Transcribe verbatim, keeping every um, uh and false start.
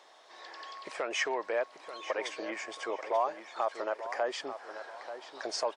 If you're unsure about what extra nutrients to apply after an application, consult